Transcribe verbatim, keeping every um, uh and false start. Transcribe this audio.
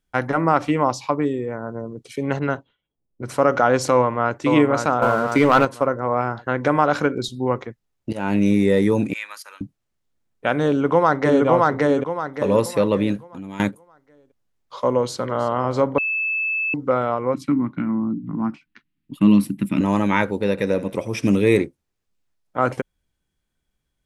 هتجمع فيه مع اصحابي، يعني متفقين ان احنا نتفرج عليه سوا. ما هو تيجي معاك اه مثلا تيجي معانا معاك نتفرج، هو احنا هنتجمع على اخر الاسبوع كده. يعني يوم ايه مثلا؟ يعني الجمعة الجاية دي على الجمعة طول. الجاية دي خلاص يلا بينا انا معاك. خلاص انا هظبط على الواتساب وابعت لك. خلاص اتفقنا وانا معاك، وكده كده ما تروحوش من غيري.